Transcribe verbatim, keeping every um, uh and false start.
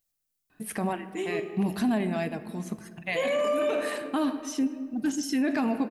掴まれて、もうかなりの間拘束され、あ、死ぬ私死ぬかも、こ